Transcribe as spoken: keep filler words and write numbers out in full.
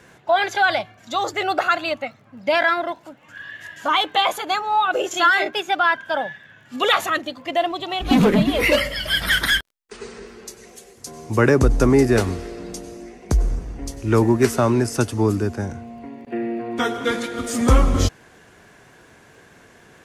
कौन से वाले? जो उस दिन उधार लिए थे। दे रहा हूँ, रुक भाई, पैसे दे। वो अभी शांति से बात करो। बुला शांति को। किधर है? मुझे मेरे पैसे चाहिए। बड़े बदतमीज है हम, लोगों के सामने सच बोल देते हैं।